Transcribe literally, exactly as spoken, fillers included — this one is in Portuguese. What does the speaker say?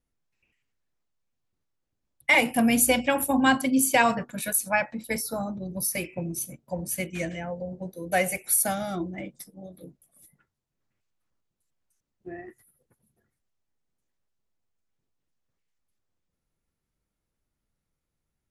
É, e também sempre é um formato inicial, depois você vai aperfeiçoando, não sei como, se- como seria, né, ao longo do- da execução, né, e tudo, né?